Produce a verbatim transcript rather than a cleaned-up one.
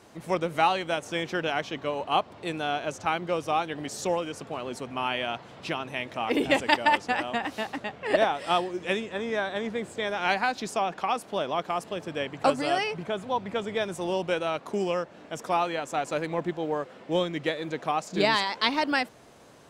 For the value of that signature to actually go up in the, as time goes on, you're going to be sorely disappointed, at least with my uh, John Hancock as it goes. You know? Yeah. Uh, any any uh, anything stand out? I actually saw cosplay, a lot of cosplay today because oh, really? uh, because well because again it's a little bit uh, cooler, it's cloudy outside, so I think more people were willing to get into costumes. Yeah, I had my